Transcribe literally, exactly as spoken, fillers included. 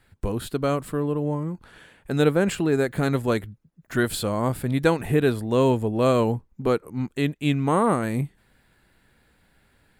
boast about for a little while. And then eventually that kind of like drifts off and you don't hit as low of a low. But in, in my